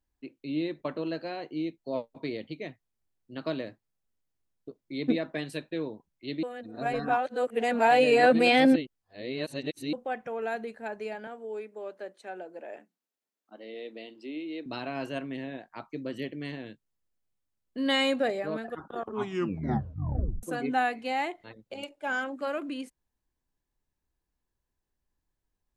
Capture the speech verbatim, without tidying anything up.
ये पटोले का ये कॉपी है, ठीक है, नकल है। तो ये भी आप पहन सकते हो, ये भी भाई बहुत दुख रहे भाई, ये बहन ये पटोला दिखा दिया ना, वो ही बहुत अच्छा लग रहा है। अरे बहन जी ये बारह हजार में है, आपके बजट में है। नहीं भैया तो मेरे को पसंद आ गया है, एक काम करो बीस